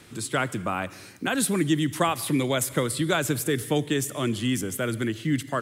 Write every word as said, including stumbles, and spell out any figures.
distracted by. And I just want to give you props from the West Coast. You guys have stayed focused on Jesus. That has been a huge part